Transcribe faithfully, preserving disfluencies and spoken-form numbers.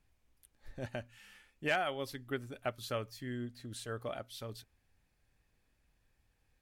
Yeah, it was a good episode, two two circle episodes.